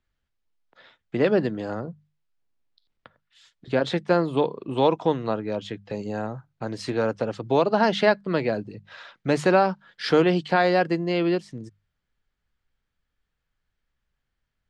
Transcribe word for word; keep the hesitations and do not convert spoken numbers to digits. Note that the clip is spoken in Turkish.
Bilemedim ya. Gerçekten zor, zor konular gerçekten ya. Hani sigara tarafı. Bu arada her şey aklıma geldi. Mesela şöyle hikayeler dinleyebilirsiniz.